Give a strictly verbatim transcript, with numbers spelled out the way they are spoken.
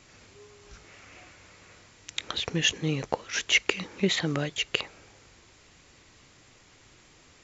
смешные кошечки и собачки.